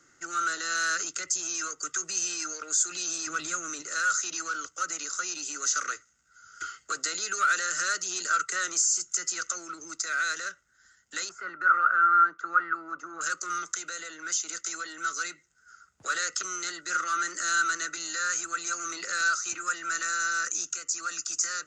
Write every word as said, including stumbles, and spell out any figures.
وملائكته وكتبه ورسله واليوم الآخر والقدر خيره وشره. والدليل على هذه الأركان الستة قوله تعالى: ليس البر أن تولوا وجوهكم قبل المشرق والمغرب ولكن البر من آمن بالله واليوم الآخر والملائكة والكتاب